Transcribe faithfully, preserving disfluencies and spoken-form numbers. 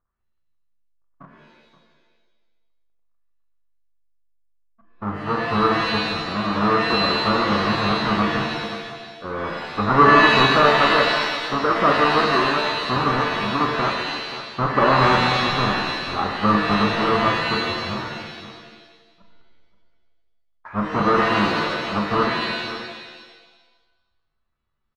حتى برضه